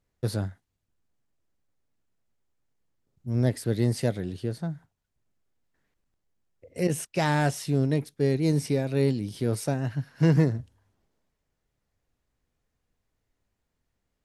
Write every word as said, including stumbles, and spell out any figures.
Esa, una experiencia religiosa. Es casi una experiencia religiosa.